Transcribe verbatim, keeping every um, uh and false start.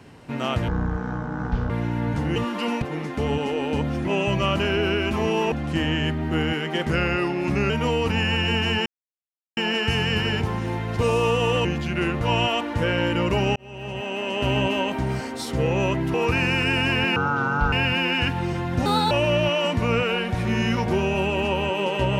나는 은중 품고 동안에 높 기쁘게 배우는 우리 저의지를 확 배려로 소토리 마음을 키우고